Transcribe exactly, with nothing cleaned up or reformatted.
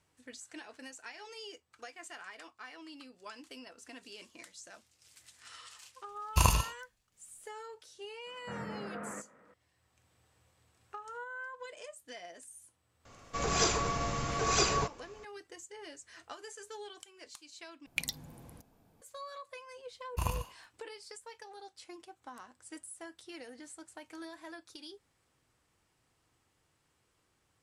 We're just gonna open this. I only, like I said, I don't, I only knew one thing that was gonna be in here, so. Aww, so cute. Aww, what is this? Oh, let me know what this is. Oh, this is the little thing that she showed me. It's the little thing that you showed me, but it's just like a little trinket box. It's so cute. It just looks like a little Hello Kitty.